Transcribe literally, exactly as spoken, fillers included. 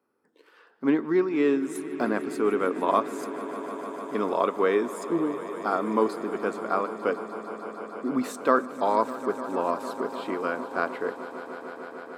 I mean, it really is an episode about loss in a lot of ways, mm-hmm. uh, mostly because of Alec, but we start off with loss with Sheila and Patrick.